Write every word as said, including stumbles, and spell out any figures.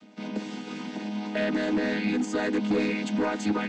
M M A Inside the Cage, brought to you by